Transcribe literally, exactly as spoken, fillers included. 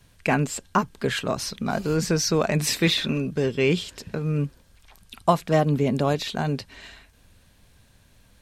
ganz abgeschlossen. Also es ist so ein Zwischenbericht. Ähm, oft werden wir in Deutschland